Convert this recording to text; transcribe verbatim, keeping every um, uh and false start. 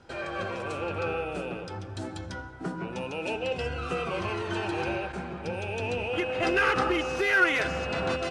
You cannot be serious!